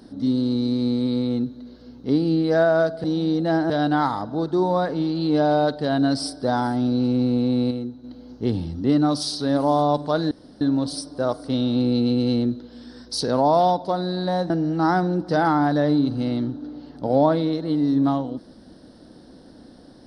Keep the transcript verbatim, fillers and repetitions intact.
الدين إياك نعبد وإياك نستعين اهدنا الصراط المستقيم صراط الذين أنعمت عليهم غير المغضوب